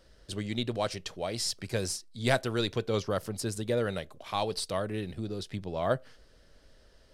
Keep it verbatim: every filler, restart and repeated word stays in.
where you need to watch it twice because you have to really put those references together and like how it started and who those people are.